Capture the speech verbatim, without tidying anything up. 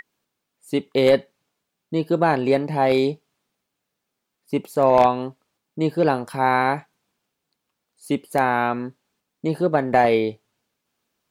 สิบเอ็ดนี่คือบ้านเรือนไทยสิบสองนี่คือหลังคาสิบสามนี่คือบันได